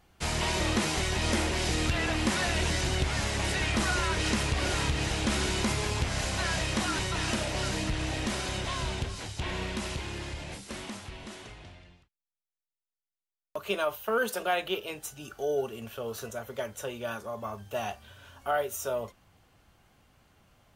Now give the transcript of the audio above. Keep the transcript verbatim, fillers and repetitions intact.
Okay, now first I'm gonna get into the old info since I forgot to tell you guys all about that. Alright, so